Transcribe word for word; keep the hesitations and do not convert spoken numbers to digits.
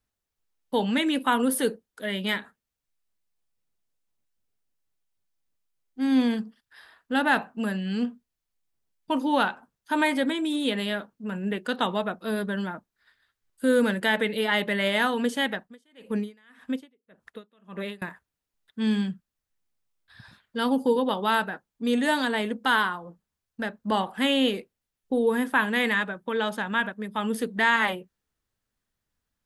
ผมไม่มีความรู้สึกอะไรเงี้ยอืมแล้วแบบเหมือนคุณครูอ่ะทำไมจะไม่มีอะไรเงี้ยเหมือนเด็กก็ตอบว่าแบบเออเป็นแบบคือเหมือนกลายเป็น เอ ไอ ไปแล้วไม่ใช่แบบไม่ใช่เด็กคนนี้นะไม่ใช่เด็กแบบตัวตนของตัวเองอ่ะอืม แล้วคุณครูก็บอกว่าแบบมีเรื่องอะไรหรือเปล่าแบบบอกให้ครูให้ฟังได้นะแบบคนเราสามารถแบบมีความรู้สึกได้